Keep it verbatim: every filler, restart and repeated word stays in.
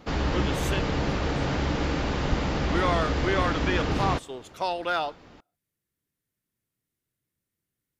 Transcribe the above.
We're the sent ones. We are, we are to be apostles called out